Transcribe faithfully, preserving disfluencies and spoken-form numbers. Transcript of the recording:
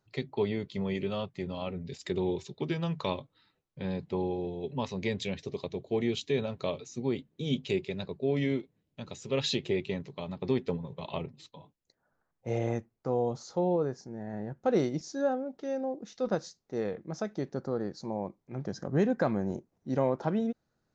結構勇気もいるなっていうのはあるんですけど、そこでなんか、えっと、まあその現地の人とかと交流して、なんかすごいいい経験、なんかこういう、なんか素晴らしい経験とか、なんかどういったものがあるんですか？えーっと、そうですね。やっぱりイスラム系の人たちって、まあ、さっき言った通り、その、なんていうんですか、ウェルカムに、いろ、旅